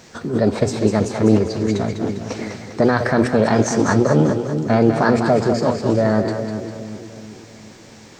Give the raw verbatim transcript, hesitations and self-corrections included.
und dann Fest für die ganze Familie zu gestalten. Danach kam schnell eins zum anderen. Ein Veranstaltungsort in der